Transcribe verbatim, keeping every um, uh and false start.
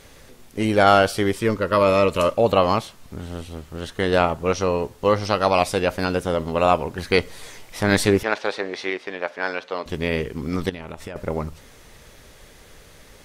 Y la exhibición que acaba de dar otra, otra más. Pues es que ya, por eso por eso se acaba la serie a final de esta temporada, porque es que son exhibiciones tras exhibiciones y al final esto no tiene, no tiene gracia, pero bueno.